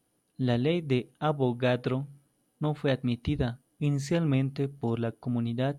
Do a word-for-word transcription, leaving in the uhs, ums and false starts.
La ley de Avogadro no fue admitida inicialmente por la comunidad